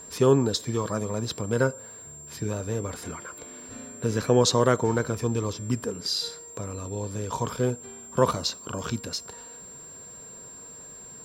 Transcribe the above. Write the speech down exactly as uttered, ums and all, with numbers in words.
Estudio Radio Gladys Palmera, ciudad de Barcelona. Les dejamos ahora con una canción de los Beatles para la voz de Jorge Rojas, Rojitas.